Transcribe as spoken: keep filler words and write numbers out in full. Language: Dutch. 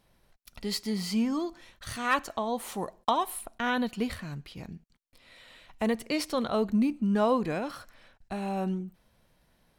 Dus de ziel gaat al vooraf aan het lichaampje. En het is dan ook niet nodig um,